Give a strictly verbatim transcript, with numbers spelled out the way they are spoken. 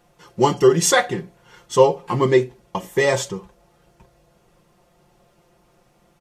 one thirty-second. So I'm going to make a faster